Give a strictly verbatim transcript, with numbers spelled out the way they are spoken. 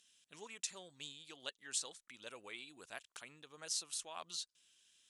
And will you tell me you'll let yourself be led away with that kind of a mess of swabs?